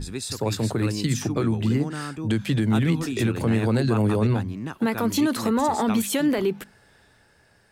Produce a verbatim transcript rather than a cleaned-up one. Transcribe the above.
Restauration collective, il ne faut pas l'oublier, depuis deux mille huit et le premier Grenelle de l'environnement. Ma cantine autrement ambitionne d'aller